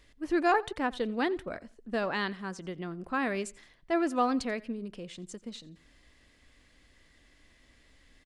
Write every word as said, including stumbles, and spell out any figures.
With regard to Captain Wentworth, though Anne hazarded no inquiries, there was voluntary communication sufficient.